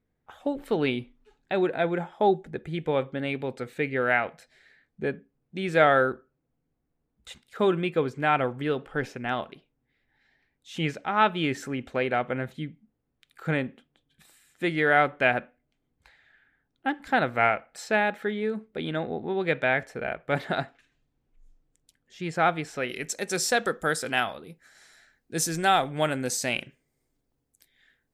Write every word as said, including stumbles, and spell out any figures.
hopefully, I would I would hope that people have been able to figure out that these are, Code Miko is not a real personality. She's obviously played up, and if you couldn't figure out that, I'm kind of uh, sad for you, but you know, we'll, we'll get back to that. But uh, she's obviously, it's it's a separate personality. This is not one and the same.